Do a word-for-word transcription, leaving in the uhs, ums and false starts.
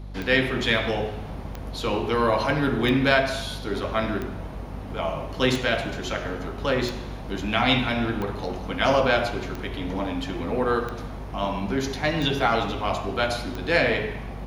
Today, for example, so there are one hundred win bets, there's one hundred uh, place bets, which are second or third place. There's nine hundred what are called quinella bets, which are picking one and two in order. Um, there's tens of thousands of possible bets through the day.